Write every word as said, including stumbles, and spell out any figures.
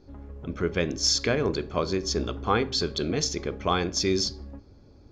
and prevents scale deposits in the pipes of domestic appliances